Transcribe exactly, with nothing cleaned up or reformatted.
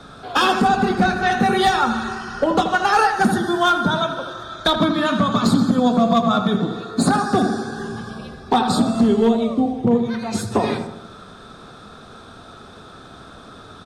Ada tiga kriteria untuk menarik kesimpulan dalam kepemimpinan Bapak Sudewo, Bapak-Bapak Ibu. Satu, Pak Sudewo itu pro investor.